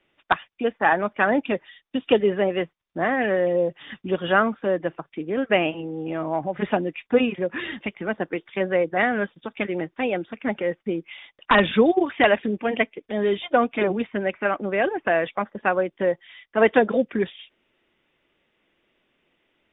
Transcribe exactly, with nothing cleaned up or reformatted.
parce que ça annonce quand même que plus que des investissements, Euh, l'urgence de Fortéville, ben on, on veut s'en occuper. Là. Effectivement, ça peut être très aidant. Là. C'est sûr que les médecins ils aiment ça quand que c'est à jour, c'est à la fine pointe de la technologie. Donc euh, oui, c'est une excellente nouvelle. Ça, je pense que ça va être ça va être un gros plus.